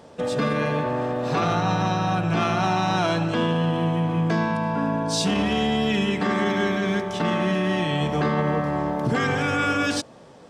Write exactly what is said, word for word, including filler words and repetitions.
제 하나님 지극히 높으신